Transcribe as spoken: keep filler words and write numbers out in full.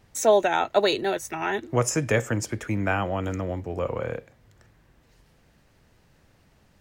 sold out. Oh, wait, no, it's not. What's the difference between that one and the one below it?